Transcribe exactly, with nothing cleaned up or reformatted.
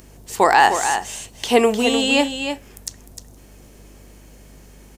for us. For us. Can, Can we... we